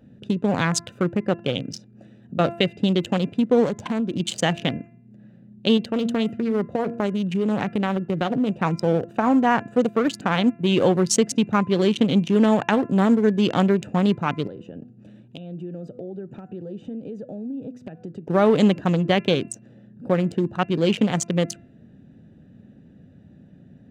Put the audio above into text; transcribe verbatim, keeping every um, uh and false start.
People asked for pickup games. About fifteen to twenty people attend each session. A twenty twenty-three report by the Juneau Economic Development Council found that, for the first time, the over sixty population in Juneau outnumbered the under twenty population. And Juneau's older population is only expected to grow in the coming decades, according to population estimates